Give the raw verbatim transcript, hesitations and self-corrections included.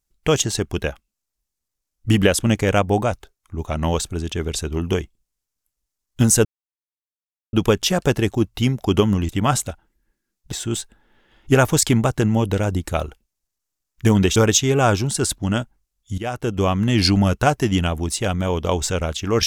tot ce se putea. Biblia spune că era bogat, Luca nouăsprezece, versetul doi. Însă, după ce a petrecut timp cu Domnul Timasta, Iisus, el a fost schimbat în mod radical. De unde, deoarece el a ajuns să spună, iată, Doamne, jumătate din avuția mea o dau săracilor